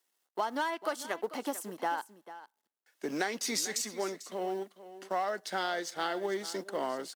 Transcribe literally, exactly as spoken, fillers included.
완화할 것이라고 밝혔습니다. The nineteen sixty-one code prioritized highways and cars